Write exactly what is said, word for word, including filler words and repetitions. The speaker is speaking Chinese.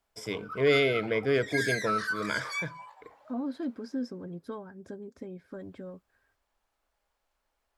行，因为每个月固定工资嘛。哦，所以不是什么你做完这个这一份就